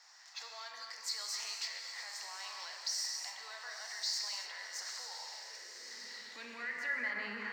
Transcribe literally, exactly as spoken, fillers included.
The one who conceals hatred has lying lips, and whoever utters slander is a fool. When words are many,